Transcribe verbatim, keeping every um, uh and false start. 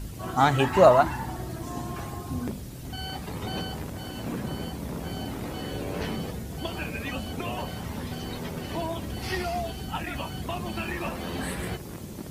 ආ හිතුවා